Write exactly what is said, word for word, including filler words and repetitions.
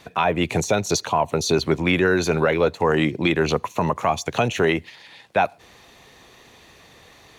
Ivy Consensus conferences with leaders and regulatory leaders from across the country that